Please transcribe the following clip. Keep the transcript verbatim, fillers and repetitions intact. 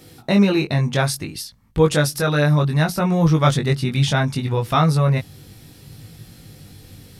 Emily and Justice. Počas celého dňa sa môžu vaše deti vyšantiť vo fanzóne